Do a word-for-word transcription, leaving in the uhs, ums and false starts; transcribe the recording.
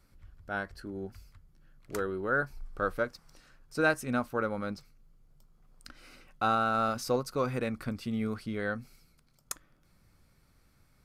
back to where we were. Perfect. So that's enough for the moment. Uh, so let's go ahead and continue here.